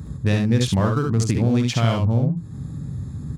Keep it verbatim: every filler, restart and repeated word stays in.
Then Miss Margaret was the only child home?